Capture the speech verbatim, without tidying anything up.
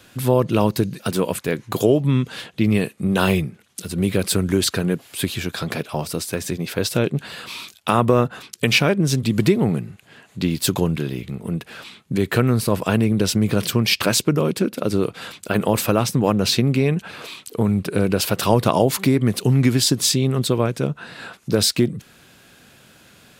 Antwort lautet also auf der groben Linie nein. Also Migration löst keine psychische Krankheit aus, das lässt sich nicht festhalten. Aber entscheidend sind die Bedingungen, die zugrunde liegen. Und wir können uns darauf einigen, dass Migration Stress bedeutet, also einen Ort verlassen, woanders hingehen und äh, das Vertraute aufgeben, ins Ungewisse ziehen und so weiter. Das geht